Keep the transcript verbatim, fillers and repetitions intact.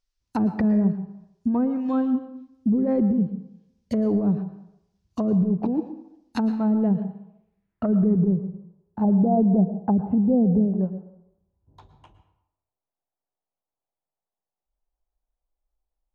àkàrà, mọ́ínmọ́ín, búrẹ́dì, ẹ̀wà, ọ̀dùnkún, àmàlà, ọ̀gẹ̀dẹ̀ àgbagbà àti bẹ́ẹ̀ bẹ́ẹ̀ lọ.